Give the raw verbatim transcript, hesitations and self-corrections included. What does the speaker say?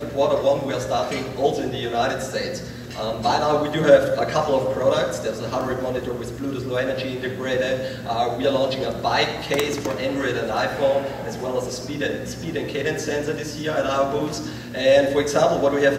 Quarter one, we are starting also in the United States. Um, by now we do have a couple of products. There's a heart rate monitor with Bluetooth Low Energy integrated. Uh, we are launching a bike case for Android and iPhone, as well as a speed and, speed and cadence sensor this year at our booth. And for example, what we have